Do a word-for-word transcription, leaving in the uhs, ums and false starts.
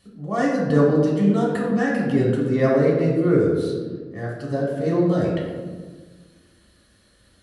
Why the devil did you not come back again to the Allée des Veuves after that fatal night?